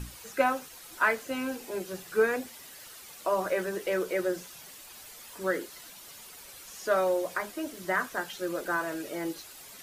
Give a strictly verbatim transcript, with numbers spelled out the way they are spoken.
disco icing. It was just good. Oh, it was it, it was great. So I think that's actually what got him. And